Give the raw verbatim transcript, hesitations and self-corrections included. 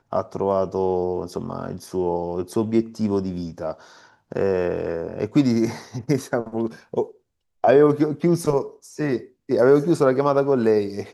ha trovato insomma il suo, il suo obiettivo di vita. Eh, e quindi diciamo, oh, avevo chi- chiuso, sì, sì, avevo chiuso la chiamata con lei